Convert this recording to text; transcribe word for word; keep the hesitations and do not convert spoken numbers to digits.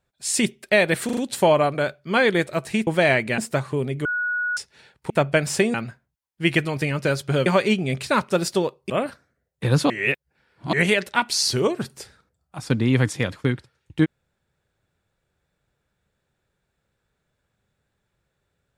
Sitt är det fortfarande möjligt att hitta på vägen station i på bensin. Vilket någonting jag inte ens behöver. Jag har ingen knapp där det står... Är det så? Det är, det är helt absurt. Alltså det är ju faktiskt helt sjukt. Du...